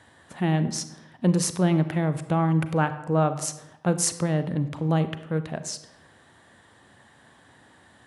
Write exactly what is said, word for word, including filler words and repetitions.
hands and displaying a pair of darned black gloves outspread in polite protest.